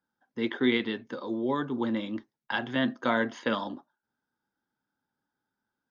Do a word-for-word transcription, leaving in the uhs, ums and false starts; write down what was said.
They created the award-winning avant-garde film.